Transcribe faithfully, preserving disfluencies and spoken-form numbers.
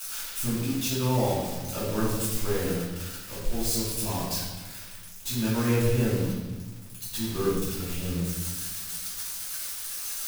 From each and all, a word of prayer, a pulse of thought, to memory of him, to birth of him.